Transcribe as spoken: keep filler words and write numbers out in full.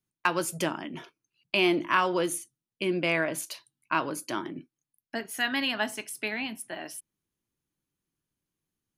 I was done. And I was embarrassed. I was done. But so many of us experience this.